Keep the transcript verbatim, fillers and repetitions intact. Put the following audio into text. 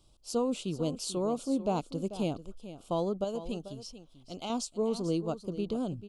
So she so went she sorrowfully went back to the camp, to the camp followed by the followed Pinkies, by the Pinkies, and asked Rosalie and asked what Rosalie could be done.